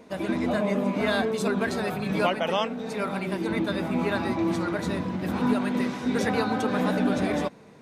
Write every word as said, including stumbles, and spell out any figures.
La organización ETA decidiera disolverse definitivamente, ¿Perdón? si la organización ETA decidiera disolverse definitivamente, ¿no sería mucho más fácil conseguir eso?